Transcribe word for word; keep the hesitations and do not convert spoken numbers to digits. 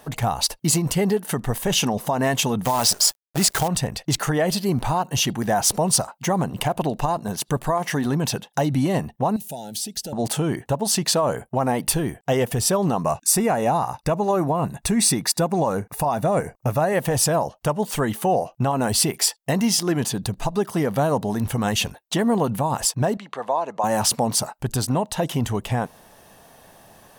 Podcast is intended for professional financial advisors. This content is created in partnership with our sponsor, Drummond Capital Partners Proprietary Limited, A B N one five six two two, six six zero, one eight two, A F S L number C A R zero zero one two six zero zero five zero of A F S L three three four nine zero six, and is limited to publicly available information. General advice may be provided by our sponsor, but does not take into account